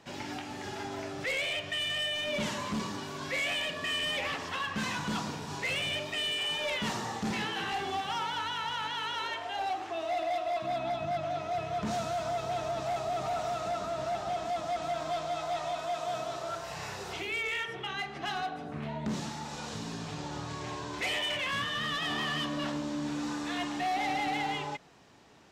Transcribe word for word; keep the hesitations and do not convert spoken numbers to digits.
Feed me! Feed me! Feed me till I want no more. Here's my cup. Fill it up and make